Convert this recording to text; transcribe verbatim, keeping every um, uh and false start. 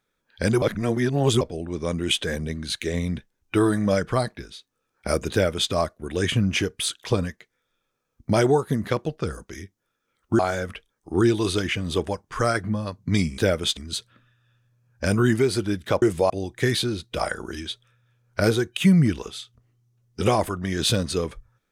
and Iwaknowian was coupled with understandings gained during my practice at the Tavistock Relationships Clinic. My work in couple therapy revived realizations of what pragma means to Tavistans, and revisited couple cases diaries as a cumulus that offered me a sense of